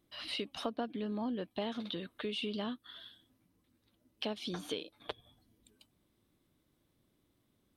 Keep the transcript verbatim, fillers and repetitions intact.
fut probablement le père de Kujula Kaffiset.